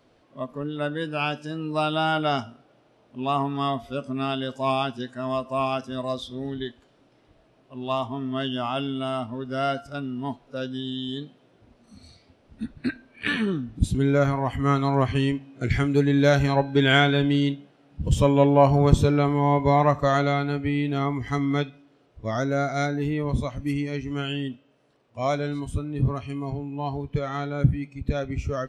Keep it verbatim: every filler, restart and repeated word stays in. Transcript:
وكل بدعة ضلالة. اللهم وفقنا لطاعتك وطاعة رسولك، اللهم اجعلنا هداة مهتدين. بسم الله الرحمن الرحيم. الحمد لله رب العالمين، وصلى الله وسلم وبارك على نبينا محمد وعلى آله وصحبه أجمعين. قال المصنف رحمه الله تعالى في كتاب الشعب